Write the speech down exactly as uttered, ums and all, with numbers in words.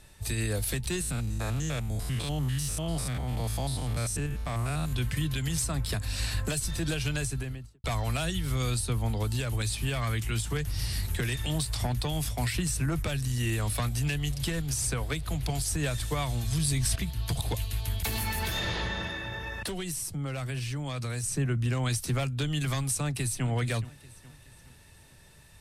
été fêté samedi dernier à Montluçon. huit cent cinquante enfants sont passés par là depuis deux mille cinq. La Cité de la Jeunesse et des Métiers part en live ce vendredi à Bressuire avec le souhait que les onze trente ans franchissent le palier. Enfin, Dynamite Games récompensé à Thouars, on vous explique pourquoi. Tourisme, la région a dressé le bilan estival deux mille vingt-cinq et si on regarde